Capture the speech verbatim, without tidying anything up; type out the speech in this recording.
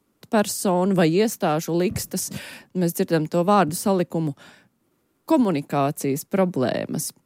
personu vai iestāžu likstas, mēs dzirdam to vārdu salikumu, komunikācijas problēmas.